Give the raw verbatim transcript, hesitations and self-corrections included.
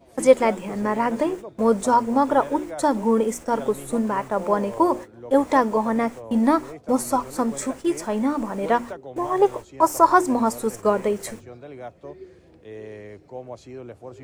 बजेटलाई ध्यानमा राख्दै म जगमग र उच्च गुणस्तरको सुनबाट बनेको एउटा गहना किन्न म सक्षम छु कि छैन भनेर म अलिक असहज महसुस गर्दैछु।